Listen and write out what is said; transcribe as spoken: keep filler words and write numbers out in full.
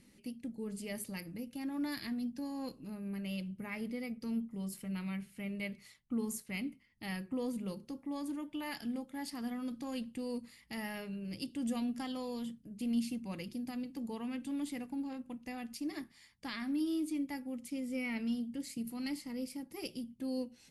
একটু গর্জিয়াস লাগবে, কেননা আমি তো উম, মানে ব্রাইডের একদম ক্লোজ ফ্রেন্ড, আমার ফ্রেন্ডের ক্লোজ ফ্রেন্ড, ক্লোজ লোক। তো ক্লোজ লোকরা লোকরা সাধারণত একটু আম, একটু জমকালো জিনিসই পরে, কিন্তু আমি তো গরমের জন্য সেরকম ভাবে পরতে পারছি না। তো আমি চিন্তা করছি যে আমি একটু শিফনের শাড়ির সাথে একটু